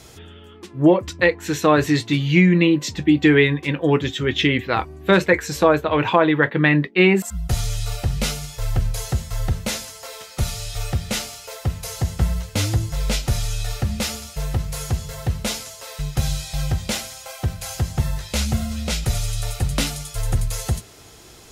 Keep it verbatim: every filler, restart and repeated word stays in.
What exercises do you need to be doing in order to achieve that? First exercise that I would highly recommend is